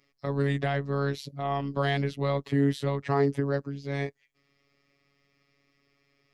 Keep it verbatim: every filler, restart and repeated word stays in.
a really diverse um, brand as well too. So trying to represent